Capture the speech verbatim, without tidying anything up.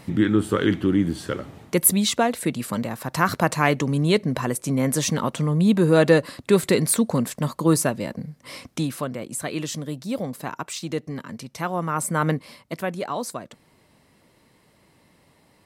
Der Zwiespalt für die von der Fatah-Partei dominierten palästinensischen Autonomiebehörde dürfte in Zukunft noch größer werden. Die von der israelischen Regierung verabschiedeten Antiterrormaßnahmen, etwa die Ausweitung